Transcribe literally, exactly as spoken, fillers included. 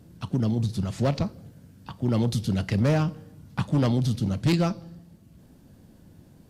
Hakuna mtu tunafuata, hakuna mtu tunakemea, hakuna mtu tunapiga.